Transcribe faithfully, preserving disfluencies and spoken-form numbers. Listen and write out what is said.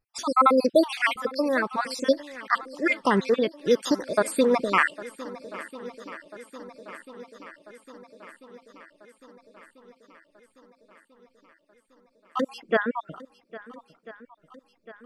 你对孩子跟老婆吃啊，那感觉也也挺恶心的呀。哦，你等我，等我，等我，等我。